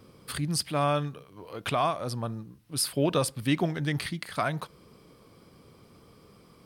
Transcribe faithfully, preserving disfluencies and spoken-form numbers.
Friedensplan, klar, also man ist froh, dass Bewegung in den Krieg reinkommt.